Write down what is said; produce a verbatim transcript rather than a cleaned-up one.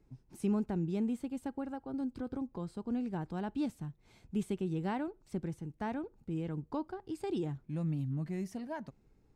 Simón también dice que se acuerda cuando entró Troncoso con el gato a la pieza. Dice que llegaron, se presentaron, pidieron coca y sería. Lo mismo que dice el gato.